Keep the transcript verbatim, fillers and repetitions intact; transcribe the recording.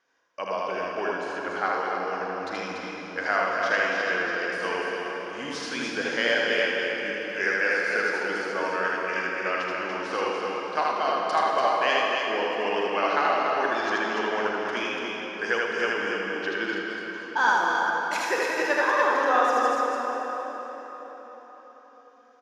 about the importance of how the morning routine and how it changed everything. So you seem to have that as a successful business owner and an entrepreneur. So, so talk about talk about that for, for a little while. How important is it in your morning routine to help to help you with your business? Uh, I don't know.